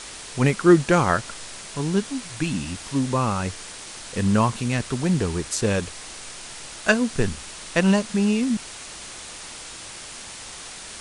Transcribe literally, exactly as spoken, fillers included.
When it grew dark, a little bee flew by, and knocking at the window it said, "Open, and let me in."